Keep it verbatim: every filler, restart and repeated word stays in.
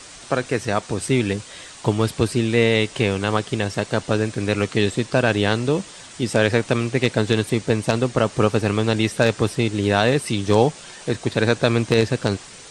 para que sea posible. ¿Cómo es posible que una máquina sea capaz de entender lo que yo estoy tarareando y saber exactamente qué canción estoy pensando para poder ofrecerme una lista de posibilidades y yo escuchar exactamente esa canción?